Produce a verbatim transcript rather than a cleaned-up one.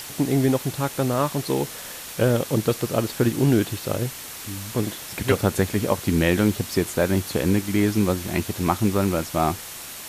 irgendwie noch einen Tag danach und so äh, und dass das alles völlig unnötig sei. Mhm. Und es gibt ja doch tatsächlich auch die Meldung, ich habe sie jetzt leider nicht zu Ende gelesen, was ich eigentlich hätte machen sollen, weil es war